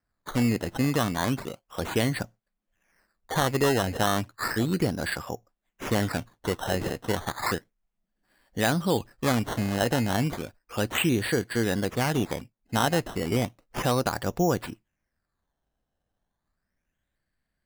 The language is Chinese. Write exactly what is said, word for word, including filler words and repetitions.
村里的精壮男子和先生。差不多晚上十一点的时候，先生就开始做法事，然后让请来的男子和去世之人的家里人拿着铁链敲打着簸箕。